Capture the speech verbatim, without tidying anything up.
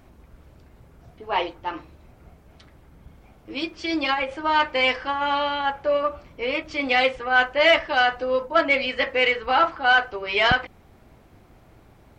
Співають там. Відчиняй, свате, хату, відчиняй, свате, хату, бо не лізе перезвав хату, як